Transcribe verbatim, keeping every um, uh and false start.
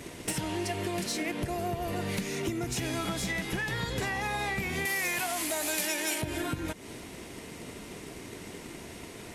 손잡고 싶고 힘을 주고 싶은데